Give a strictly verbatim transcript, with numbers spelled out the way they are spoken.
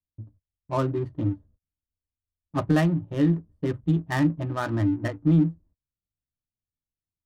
all these things. Applying health, safety, and environment. That means